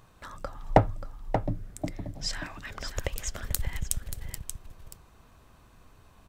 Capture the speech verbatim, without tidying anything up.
So I'm not the biggest fan of it.